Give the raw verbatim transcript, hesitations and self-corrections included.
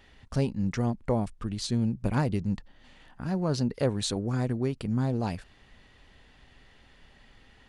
Clayton dropped off pretty soon, but I didn't. I wasn't ever so wide awake in my life.